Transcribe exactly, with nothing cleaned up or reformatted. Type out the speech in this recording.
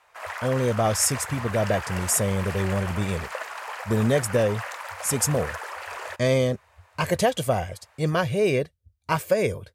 Only about six people got back to me saying that they wanted to be in it. Then the next day, six more. And I catastrophized. In my head, I failed.